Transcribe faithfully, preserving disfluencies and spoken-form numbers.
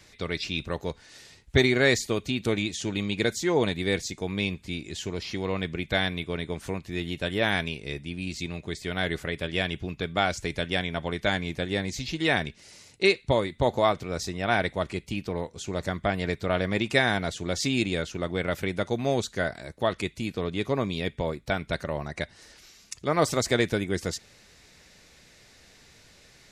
reciproco. Per il resto titoli sull'immigrazione, diversi commenti sullo scivolone britannico nei confronti degli italiani, eh, divisi in un questionario fra italiani punto e basta, italiani napoletani e italiani siciliani, e poi poco altro da segnalare, qualche titolo sulla campagna elettorale americana, sulla Siria, sulla guerra fredda con Mosca, eh, qualche titolo di economia e poi tanta cronaca. La nostra scaletta di questa